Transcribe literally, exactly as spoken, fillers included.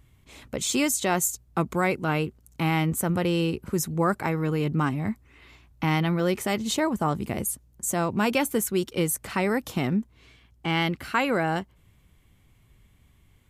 But she is just a bright light and somebody whose work I really admire. And I'm really excited to share with all of you guys. So my guest this week is Kyra Kim. And Kyra